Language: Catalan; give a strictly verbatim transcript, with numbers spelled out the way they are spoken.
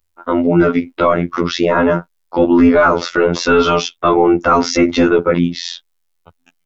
amb una victòria prussiana que obligà als francesos a muntar el setge de París.